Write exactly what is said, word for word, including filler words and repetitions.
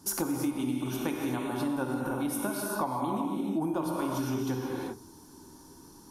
és que visitin i prospectin amb l'agenda d'entrevistes, com a mínim, un dels països objectius.